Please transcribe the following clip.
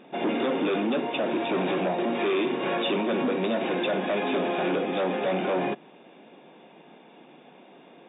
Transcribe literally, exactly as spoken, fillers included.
Cung cấp lớn nhất cho thị trường dầu mỏ quốc tế, chiếm gần bảy mươi lăm phần trăm tăng trưởng sản lượng dầu toàn cầu.